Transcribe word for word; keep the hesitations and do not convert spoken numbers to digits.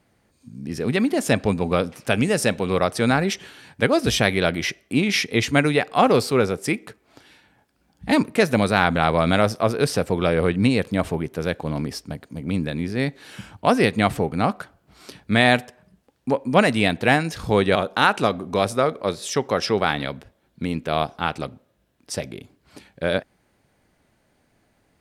ugye minden szempontból, tehát minden szempontból racionális, de gazdaságilag is, is, és mert ugye arról szól ez a cikk, kezdem az ábrával, mert az, az összefoglalja, hogy miért nyafog itt az Economist, meg, meg minden izé. Azért nyafognak, mert van egy ilyen trend, hogy az átlag gazdag az sokkal soványabb, mint az átlag szegény.